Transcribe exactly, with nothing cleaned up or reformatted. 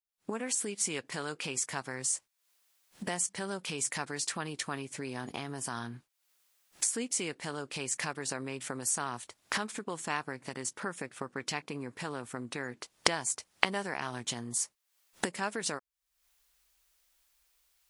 What are Sleepsia pillowcase covers? Best pillowcase covers twenty twenty-three on Amazon. Sleepsia pillowcase covers are made from a soft, comfortable fabric that is perfect for protecting your pillow from dirt, dust, and other allergens. The covers are